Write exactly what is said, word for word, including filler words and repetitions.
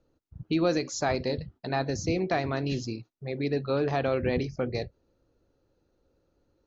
He was excited, and at the same time uneasy; maybe the girl had already forget.